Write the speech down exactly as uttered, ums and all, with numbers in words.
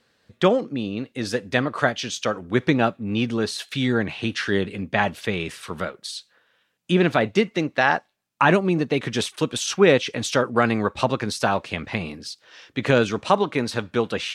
Don't mean is that Democrats should start whipping up needless fear and hatred in bad faith for votes. Even if I did think that, I don't mean that they could just flip a switch and start running Republican-style campaigns, because Republicans have built a